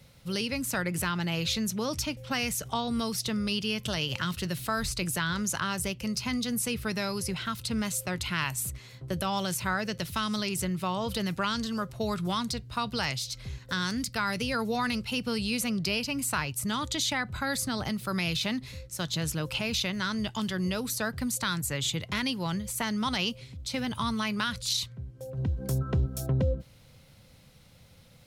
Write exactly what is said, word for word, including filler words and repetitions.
Leaving Cert examinations will take place almost immediately after the first exams as a contingency for those who have to miss their tests. The Dáil has heard that the families involved in the Brandon report want it published, and Gardaí are warning people using dating sites not to share personal information such as location, and under no circumstances should anyone send money to an online match.